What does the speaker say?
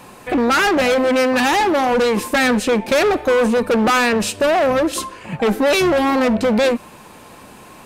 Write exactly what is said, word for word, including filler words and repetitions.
In my day, we didn't have all these fancy chemicals you could buy in stores. If we wanted to get